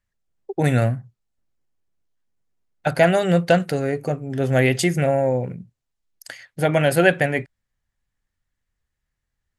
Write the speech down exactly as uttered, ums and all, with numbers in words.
Uy, no. Acá no, no tanto, eh. Con los mariachis no. O sea, bueno, eso depende.